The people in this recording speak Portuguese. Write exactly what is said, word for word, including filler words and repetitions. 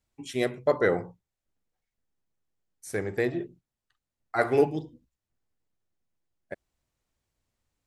não tinha para papel. Você me entende? A Globo